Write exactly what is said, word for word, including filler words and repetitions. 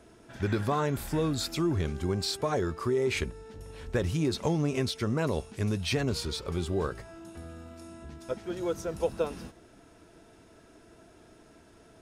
The divine flows through him to inspire creation, that he is only instrumental in the genesis of his work. Applaudis-moi, c'est important.